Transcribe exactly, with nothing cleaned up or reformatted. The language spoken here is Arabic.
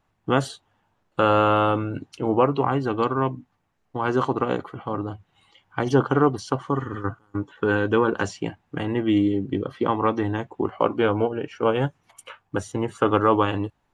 بس آم، وبرضو عايز أجرب، وعايز أخد رأيك في الحوار ده. عايز أجرب السفر في دول آسيا، مع إن بي- بيبقى في أمراض هناك والحوار بيبقى مقلق شوية، بس نفسي أجربها يعني.